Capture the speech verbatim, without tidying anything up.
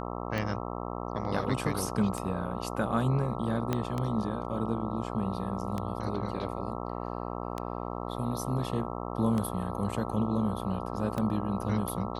Aynen. Tam Ya o olarak çok öyle oldu işte. sıkıntı ya. İşte aynı yerde yaşamayınca, arada bir buluşmayınca en azından haftada Evet bir evet. kere falan. Sonrasında şey bulamıyorsun yani. Konuşacak konu bulamıyorsun artık. Zaten birbirini Evet tanıyorsun. evet.